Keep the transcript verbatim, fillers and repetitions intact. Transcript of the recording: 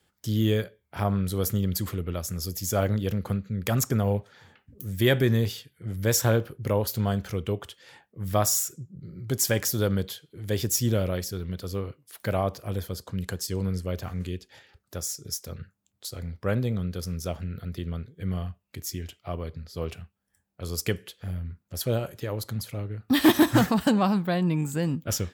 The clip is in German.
die haben sowas nie dem Zufall überlassen. Also die sagen ihren Kunden ganz genau, wer bin ich, weshalb brauchst du mein Produkt, was bezweckst du damit, welche Ziele erreichst du damit. Also gerade alles, was Kommunikation und so weiter angeht, das ist dann sozusagen Branding und das sind Sachen, an denen man immer gezielt arbeiten sollte. Also es gibt, ähm, was war die Ausgangsfrage? Was macht Branding Sinn? Achso,